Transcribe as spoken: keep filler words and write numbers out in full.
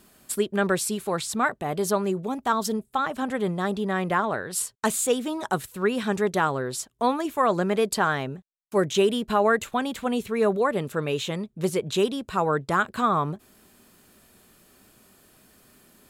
Sleep Number C four Smart Bed is only one thousand five hundred ninety-nine dollars, a saving of three hundred dollars, only for a limited time. For J D Power twenty twenty-three award information, visit j d power dot com.